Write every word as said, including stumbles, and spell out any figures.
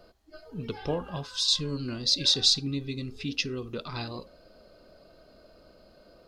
The port of Sheerness is a significant feature of the isle.